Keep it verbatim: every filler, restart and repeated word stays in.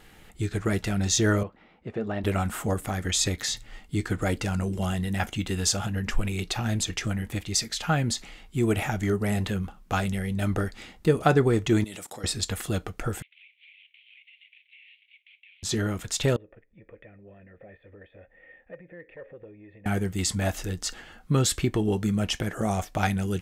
You could write down a zero. If it landed on four, five, or six, you could write down a one. And after you did this one hundred twenty-eight times or two hundred fifty-six times, you would have your random binary number. The other way of doing it, of course, is to flip a perfect zero. If it's tails, you put, you put down one, or vice versa. I'd be very careful, though, using either of these methods. Most people will be much better off buying a legit